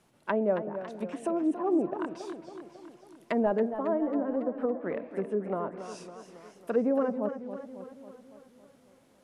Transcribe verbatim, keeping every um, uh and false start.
I know that, because some of you tell me that. And that is fine, and that is appropriate. This is not, but I do want to talk